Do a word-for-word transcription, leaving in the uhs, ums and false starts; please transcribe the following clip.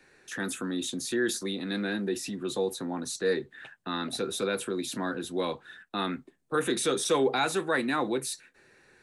transformation seriously, and in the end they see results and want to stay. Um, so, so that's really smart as well. Um, perfect. So, so as of right now, what's